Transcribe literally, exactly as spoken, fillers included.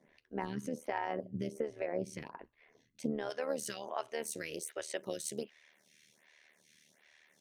Massa said, "This is very sad. To know the result of this race was supposed to be